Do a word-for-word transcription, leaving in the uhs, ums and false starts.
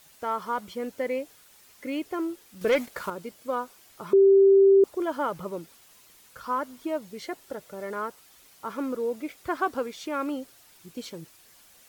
सप्ताहाभ्यन्तरे क्रीतं bread खादित्वा अहं व्याकुलः अभवम्। खाद्यविषप्रकरणात् अहं रोगिष्ठः भविष्यामि इति शङ्का।